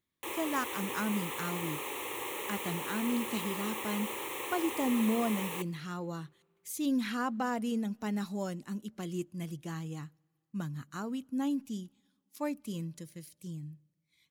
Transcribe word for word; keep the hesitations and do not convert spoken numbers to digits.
Galak ang aming awit, at ang aming kahirapan palitan mo ng ginhawa, singhaba rin ng panahon ang ipalit na ligaya. Mga awit ninety, fourteen to fifteen.